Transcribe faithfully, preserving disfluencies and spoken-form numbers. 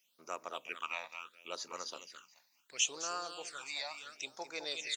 da para preparar la Semana Santa? Pues una cofradía, el tiempo que necesita